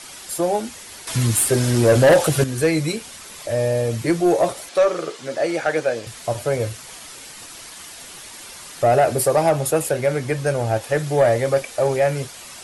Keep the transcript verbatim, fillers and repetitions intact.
نفسهم في المواقف اللي زي دي آه بيبقوا اخطر من اي حاجه تانية حرفيا. فلا بصراحه المسلسل جامد جدا وهتحبه وهيعجبك قوي يعني.